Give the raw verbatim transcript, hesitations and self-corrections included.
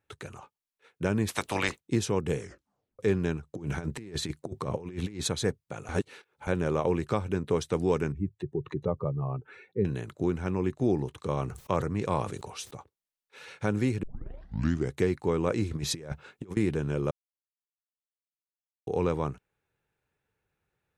sotkena. Danista tuli iso D. Ennen kuin hän tiesi, kuka oli Liisa Seppälä, hänellä oli kahdentoista vuoden hittiputki takanaan, ennen kuin hän oli kuullutkaan Armi Aavikosta. Hän vihdoin live-keikoilla ihmisiä jo viidennellä olevan